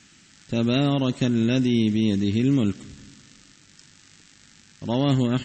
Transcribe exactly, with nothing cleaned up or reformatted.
تبارك الذي بيده الملك. رواه أحمد.